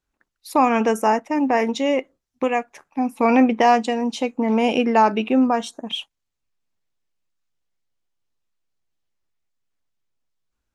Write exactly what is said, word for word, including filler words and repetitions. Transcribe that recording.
Sonra da zaten bence bıraktıktan sonra bir daha canın çekmemeye illa bir gün başlar.